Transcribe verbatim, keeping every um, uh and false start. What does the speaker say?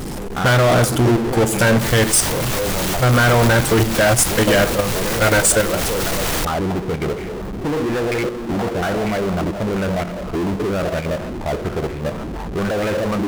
Merا از دروغ گفتن حفظ کن و مرا نتوهی دست بگردان و نه ثروت